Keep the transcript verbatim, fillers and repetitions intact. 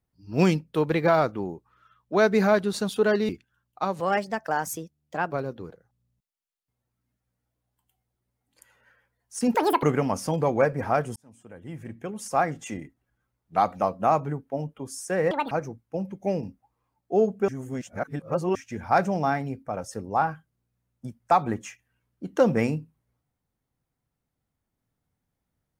Muito obrigado. Web Rádio Censura Livre, a voz da classe trabalhadora. Sintonize a programação da Web Rádio Censura Livre pelo site w w w ponto c r radio ponto com ou pelo resoluto de rádio online para celular e tablet, e também